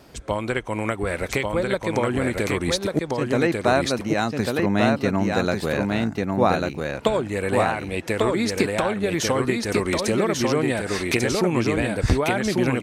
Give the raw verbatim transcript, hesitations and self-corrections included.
rispondere con una guerra, che è quella che vogliono i terroristi. Senta, lei parla di altri strumenti e non della guerra. Togliere le armi ai terroristi e togliere i soldi ai terroristi. Allora bisogna che nessuno gli venda più armi, bisogna